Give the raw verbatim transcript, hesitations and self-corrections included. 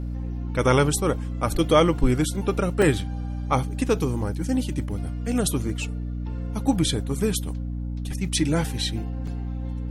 Κατάλαβες τώρα? Αυτό το άλλο που είδες είναι το τραπέζι. Α, κοίτα το δωμάτιο, δεν έχει τίποτα. Έλα να στο δείξω. Ακούμπησε το, δες το. Και αυτή η ψηλάφιση